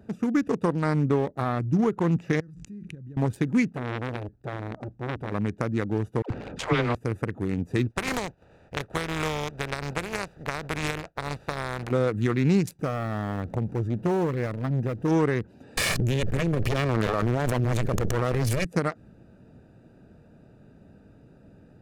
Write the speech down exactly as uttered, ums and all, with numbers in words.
Subito tornando a due concerti che abbiamo seguito in diretta appunto alla metà di agosto sulle nostre frequenze. Il primo è quello dell'Andreas Gabriel Ensemble, violinista, compositore, arrangiatore di primo piano nella nuova musica popolare svizzera.